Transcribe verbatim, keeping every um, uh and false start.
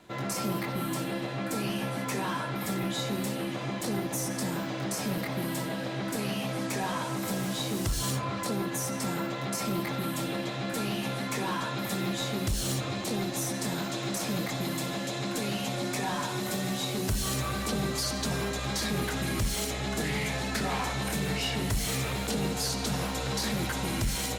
Don't stop, take me.